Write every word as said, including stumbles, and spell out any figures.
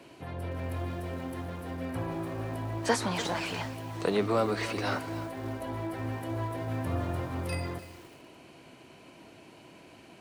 Zasłoń jeszcze na chwilę. To nie byłaby chwila.